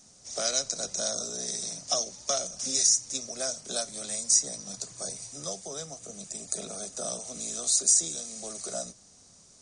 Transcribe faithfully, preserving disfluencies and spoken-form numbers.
para tratar de aupar y estimular la violencia en nuestro país. No podemos permitir que los Estados Unidos se sigan involucrando.